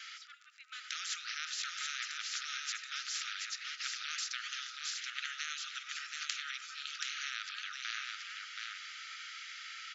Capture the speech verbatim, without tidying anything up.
Those who have survived the floods and conflict have lost their homes, and are now on the brink of all they have and their home.